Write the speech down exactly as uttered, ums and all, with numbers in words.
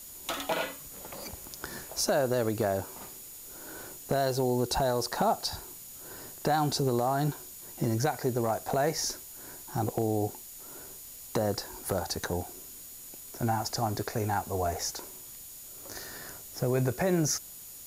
So there we go. There's all the tails cut down to the line in exactly the right place and all dead vertical. So now it's time to clean out the waste. So with the pins